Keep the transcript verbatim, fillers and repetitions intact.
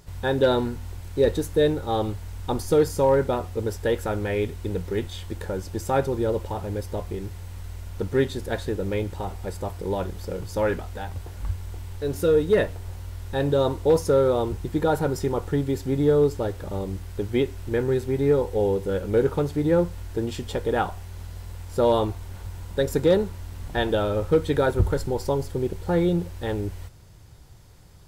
And um, yeah, just then, um, I'm so sorry about the mistakes I made in the bridge, because besides all the other part I messed up in, the bridge is actually the main part I stuffed a lot in, so sorry about that. And so yeah, and um, also um, if you guys haven't seen my previous videos, like um, the Vit Memories video or the emoticons video, then you should check it out. So um, thanks again, and uh, hope you guys request more songs for me to play in, and